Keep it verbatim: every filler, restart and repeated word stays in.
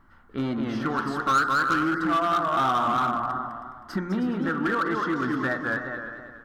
in short spurts for Utah. Um, to me, the real issue is that